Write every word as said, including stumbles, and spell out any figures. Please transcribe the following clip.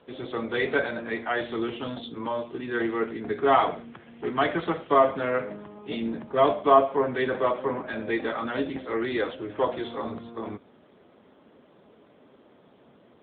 on data and A I solutions mostly delivered in the cloud. We're Microsoft partner in cloud platform, data platform, and data analytics areas. We focus on, on